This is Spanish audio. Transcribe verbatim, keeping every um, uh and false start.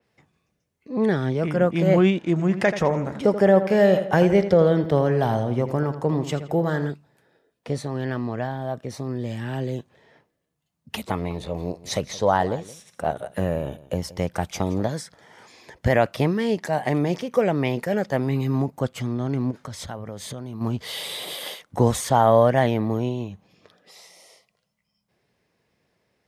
No, yo y, creo y que... Muy, y muy cachonda. Yo creo que hay de todo en todos lados. Yo conozco muchas cubanas que son enamoradas, que son leales, que también son sexuales, eh, este, cachondas. Pero aquí en México, en México la mexicana también es muy cachondona y muy sabrosona y muy gozadora y muy...